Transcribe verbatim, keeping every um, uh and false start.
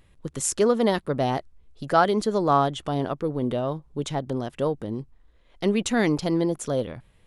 With the skill of an acrobat, he got into the lodge by an upper window, which had been left open, and returned ten minutes later.